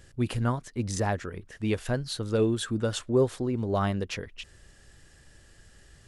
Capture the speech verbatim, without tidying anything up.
We cannot exaggerate the offense of those who thus willfully malign the Church.